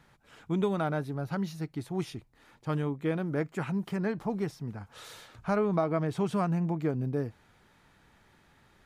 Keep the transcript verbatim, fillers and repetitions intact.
운동은 안 하지만 삼시세끼 소식, 저녁에는 맥주 한 캔을 포기했습니다. 하루 마감에 소소한 행복이었는데